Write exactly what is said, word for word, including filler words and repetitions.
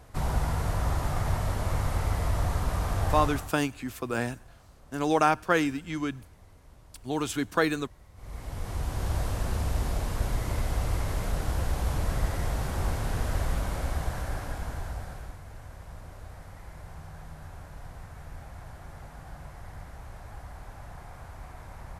Father, thank you for that. And Lord, I pray that you would, Lord, as we prayed in the